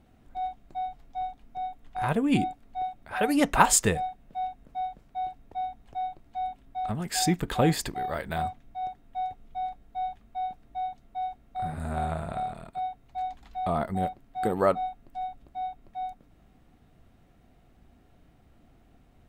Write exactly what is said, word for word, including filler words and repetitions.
How do we... How do we get past it? I'm like super close to it right now. Uh, Alright, I'm gonna, gonna run.